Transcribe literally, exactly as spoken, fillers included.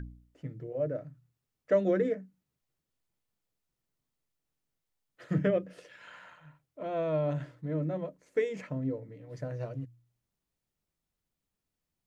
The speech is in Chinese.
挺多的。张国立没有，呃，没有那么非常有名。我想想，你